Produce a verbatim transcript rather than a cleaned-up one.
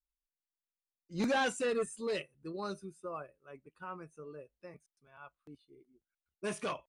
You guys said it's lit. The ones who saw it. Like, the comments are lit. Thanks, man. I appreciate you. Let's go.